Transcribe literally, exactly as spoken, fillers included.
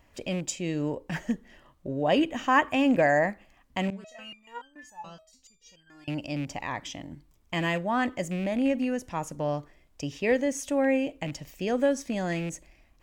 into white hot anger, and which I now resolved to channeling into action. And I want as many of you as possible to hear this story and to feel those feelings